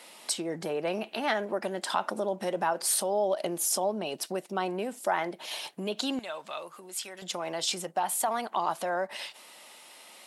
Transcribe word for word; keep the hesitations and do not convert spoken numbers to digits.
to your dating. And we're going to talk a little bit about soul and soulmates with my new friend, Nikki Novo, who is here to join us. She's a best-selling author.